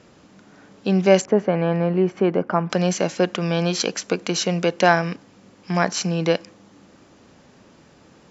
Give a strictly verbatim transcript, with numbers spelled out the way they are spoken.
investors and analysts say the company's efforts to manage expectations better are much needed